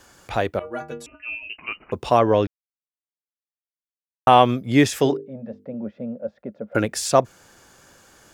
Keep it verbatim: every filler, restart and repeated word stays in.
paper, rapid pyrrole, um, useful in distinguishing a schizophrenic sub